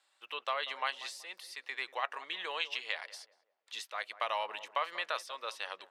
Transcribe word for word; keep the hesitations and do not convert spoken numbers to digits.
do total é de mais de cento e setenta e quatro milhões de reais. Destaque para a obra de pavimentação da Serra do